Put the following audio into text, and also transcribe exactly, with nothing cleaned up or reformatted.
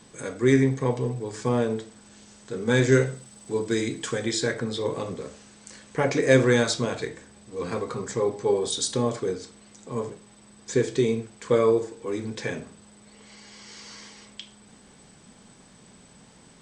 a breathing problem, will find the measure will be twenty seconds or under. Practically every asthmatic will have a control pause to start with of fifteen, twelve or even ten.